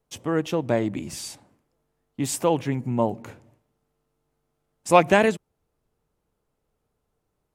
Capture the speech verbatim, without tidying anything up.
spiritual babies. You still drink milk. It's like that is